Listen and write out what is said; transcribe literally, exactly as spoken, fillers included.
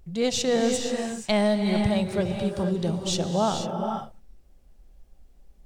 dishes, and you're paying for the people who don't show up.